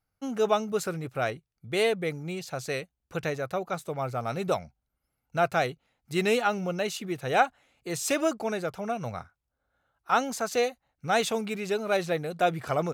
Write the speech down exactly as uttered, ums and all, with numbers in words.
आं गोबां बोसोरनिफ्राय बे बेंकनि सासे फोथायजाथाव कास्टमार जानानै दं, नाथाय दिनै आं मोन्नाय सिबिथाया एसेबो गनायजाथावना नङा। आं सासे नायसंगिरिजों रायज्लायनो दाबि खालामो!